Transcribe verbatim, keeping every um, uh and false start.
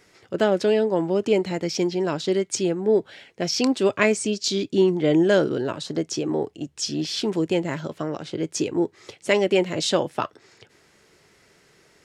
我到中央广播电台的贤琴老师的节目，那新竹 I C 之音任乐伦老师的节目，以及幸福电台何方老师的节目，三个电台受访。